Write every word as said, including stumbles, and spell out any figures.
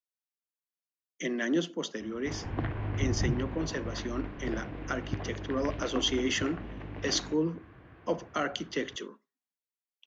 En años posteriores enseñó conservación en la Architectural Association School of Architecture.